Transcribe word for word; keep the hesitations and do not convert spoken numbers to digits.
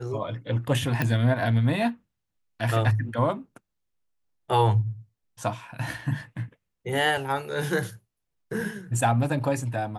اه، بالظبط. القشرة الحزامية الأمامية. آخر اه. آخر جواب. اه. صح. يا الحمد لله. بس عامة كويس، أنت